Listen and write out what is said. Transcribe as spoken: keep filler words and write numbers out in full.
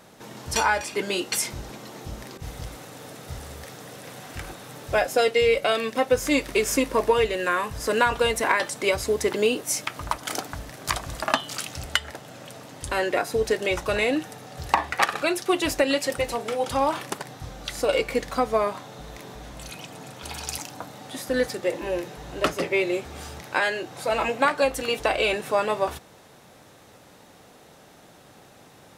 to add the meat. Right, so the um, pepper soup is super boiling now, so now I'm going to add the assorted meat. And the assorted meat's gone in. I'm going to put just a little bit of water so it could cover just a little bit more, and that's it really. And so I'm now going to leave that in for another